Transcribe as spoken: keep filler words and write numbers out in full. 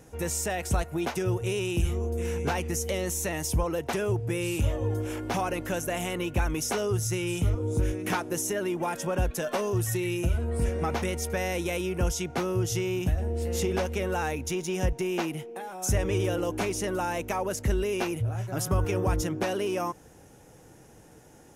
The sex like we do eat, like this incense, roll a doobie. Pardon cause the Henny got me sloozy. Cop the silly, watch what up to Uzi. My bitch bad, yeah you know she bougie. She looking like Gigi Hadid. Send me your location like I was Khalid. I'm smoking, watching Belly on